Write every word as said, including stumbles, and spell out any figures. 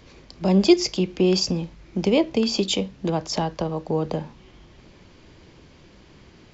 бандитские песни две тысячи двадцатого года